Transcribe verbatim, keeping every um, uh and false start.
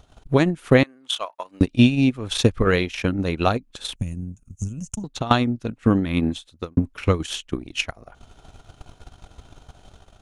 When friends are on the eve of separation, they like to spend the little time that remains to them close to each other.